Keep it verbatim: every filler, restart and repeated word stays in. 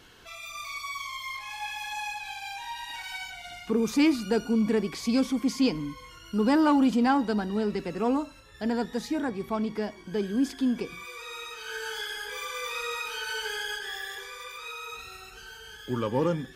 Procés de contradicció suficient. Novel·la original de Manuel de Pedrolo en adaptació radiofònica de Lluís Quinquer. Col·laboren